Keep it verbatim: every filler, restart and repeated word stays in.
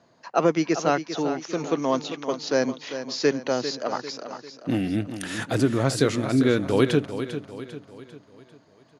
Aber wie gesagt, zu fünfundneunzig Prozent sind das Erwachsene. Mhm. Also du hast ja schon angedeutet,